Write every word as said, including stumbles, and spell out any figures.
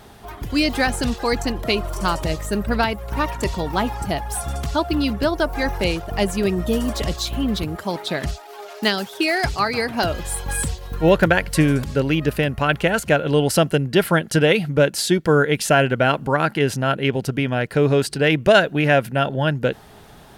We address important faith topics and provide practical life tips, helping you build up your faith as you engage a changing culture. Now, here are your hosts. Welcome back to the Lead Defend podcast. Got a little something different today, but super excited about. Brock is not able to be my co-host today, but we have not one, but